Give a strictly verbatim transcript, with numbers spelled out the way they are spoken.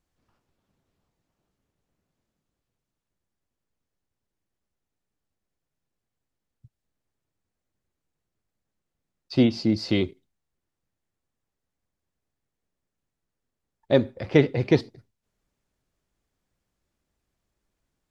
Sì, sì, sì. È, è che, è che